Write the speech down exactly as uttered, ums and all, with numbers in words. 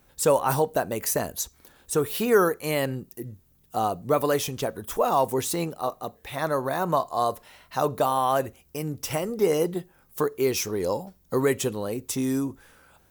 So I hope that makes sense. So here in uh, Revelation chapter twelve, we're seeing a, a panorama of how God intended for Israel originally to